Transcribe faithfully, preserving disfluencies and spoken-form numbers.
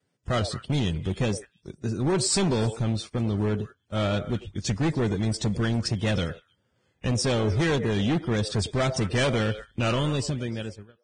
Protestant communion, because the, the word symbol comes from the word, uh, which, it's a Greek word that means to bring together. And so here the Eucharist has brought together not only something that is a